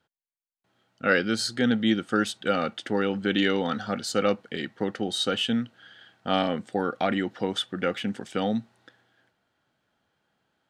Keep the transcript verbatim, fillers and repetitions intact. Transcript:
Alright, this is going to be the first uh, tutorial video on how to set up a Pro Tools session uh, for audio post-production for film.